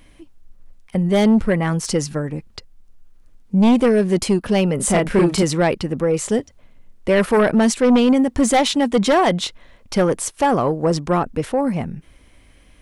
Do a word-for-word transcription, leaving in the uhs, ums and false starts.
and then pronounced his verdict. Neither of the two claimants had proved his right to the bracelet, therefore it must remain in the possession of the judge till its fellow was brought before him.